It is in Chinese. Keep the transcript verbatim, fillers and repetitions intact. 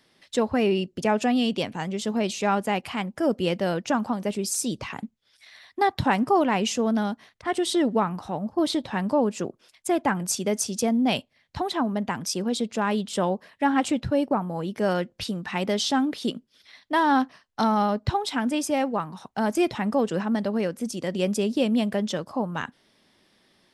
就会比较专业一点，反正就是会需要再看个别的状况再去细谈。那团购来说呢，它就是网红或是团购主在档期的期间内，通常我们档期会是抓一周，让他去推广某一个品牌的商品。那呃，通常这些网红呃这些团购主他们都会有自己的连结页面跟折扣码。